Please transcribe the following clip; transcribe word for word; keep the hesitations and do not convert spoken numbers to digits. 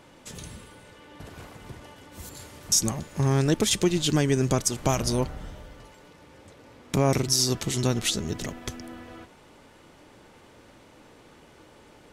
No, e, najprościej powiedzieć, że mają jeden bardzo, bardzo, bardzo pożądany przeze mnie drop.